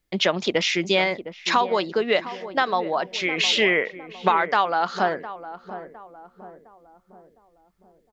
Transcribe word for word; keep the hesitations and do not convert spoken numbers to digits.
整体的时间超过一个月，那么我只是玩到了很